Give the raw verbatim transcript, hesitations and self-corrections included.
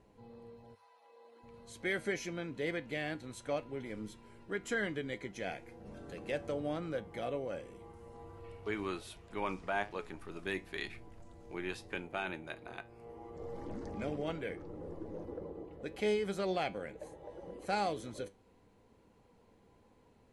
Spearfishermen David Gant and Scott Williams returned to Nickajack to get the one that got away. We was going back looking for the big fish. We just couldn't find him that night. No wonder. The cave is a labyrinth. Thousands of